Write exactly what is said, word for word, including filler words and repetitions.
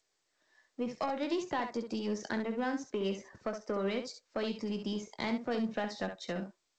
We've already started to use underground space for storage, for utilities, and for infrastructure.